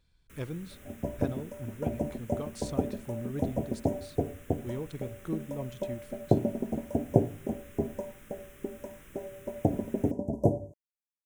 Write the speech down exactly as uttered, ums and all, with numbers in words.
Evans, Pennell and Rennick have got sight for meridian distance. We ought to get good longitude fix.